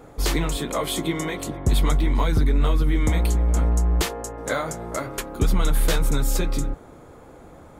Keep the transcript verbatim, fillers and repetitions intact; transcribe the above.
Swino steht auf, schicki Mickey. Ich mag die Mäuse genauso wie Mickey. Ja, ja, grüß meine Fans in der City.